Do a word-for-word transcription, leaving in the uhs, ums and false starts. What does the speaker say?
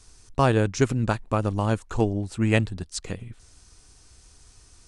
Spider, driven back by the live coals, re-entered its cave.